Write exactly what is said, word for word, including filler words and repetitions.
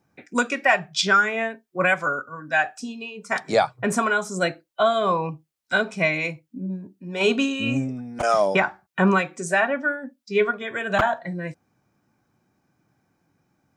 look at that giant whatever or that teeny ta- yeah and someone else is like, oh, okay, m- maybe no. Yeah, I'm like, does that ever do you ever get rid of that? And I